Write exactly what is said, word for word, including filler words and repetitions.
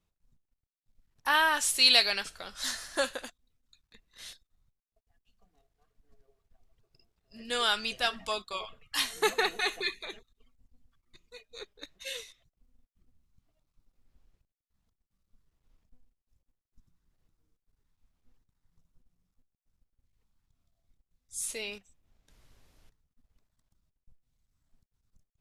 Ah, sí, la conozco. No, a mí tampoco. Sí.